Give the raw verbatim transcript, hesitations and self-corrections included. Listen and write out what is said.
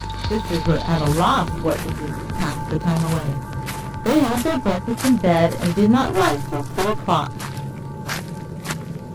sisters were at a loss what to do to pass the time away. They had their breakfast in bed and did not rise till four o'clock.